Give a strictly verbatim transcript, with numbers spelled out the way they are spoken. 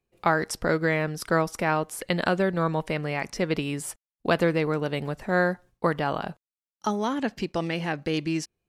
arts programs, Girl Scouts, and other normal family activities, whether they were living with her or Della. A lot of people may have babies